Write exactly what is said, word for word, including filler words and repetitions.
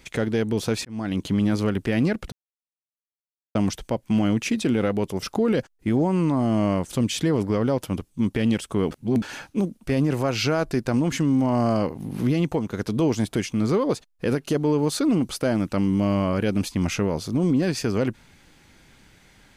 Когда я был совсем маленький, меня звали пионер, потому что папа мой учитель, работал в школе, и он в том числе возглавлял там, пионерскую... Ну, пионер-вожатый, там, ну, в общем, я не помню, как эта должность точно называлась. И так как я был его сыном и постоянно там рядом с ним ошивался, ну, меня все звали